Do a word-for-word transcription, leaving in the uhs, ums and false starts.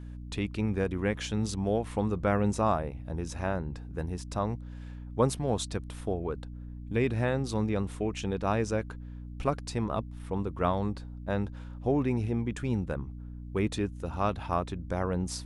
taking their directions more from the Baron's eye and his hand than his tongue, once more stepped forward, laid hands on the unfortunate Isaac, plucked him up from the ground, and, holding him between them, waited the hard-hearted Baron's